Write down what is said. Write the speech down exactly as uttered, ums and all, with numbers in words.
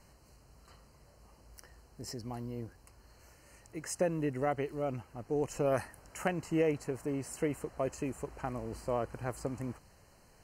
This is my new extended rabbit run. I bought uh, twenty-eight of these three foot by two foot panels so I could have something